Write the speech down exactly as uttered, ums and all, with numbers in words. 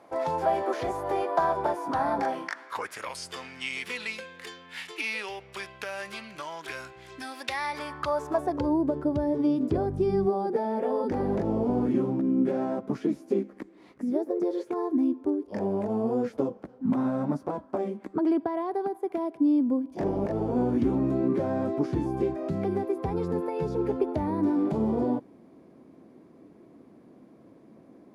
Твой пушистый папа с мамой. Хоть ростом невелик и опыта немного, но вдали космоса глубокого ведет его дорога. О, юнга, пушистик, к звездам держишь славный путь. О, чтоб мама с папой могли порадоваться как-нибудь. О, юнга, пушистик, когда ты станешь настоящим капитаном. О,